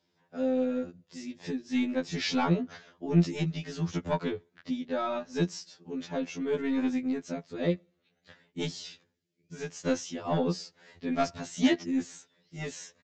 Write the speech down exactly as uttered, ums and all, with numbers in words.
Äh, sie sehen ganz viele Schlangen und eben die gesuchte Pocke, die da sitzt und halt schon mehr oder weniger resigniert sagt, so, ey, ich sitze das hier aus. Denn was passiert ist, ist,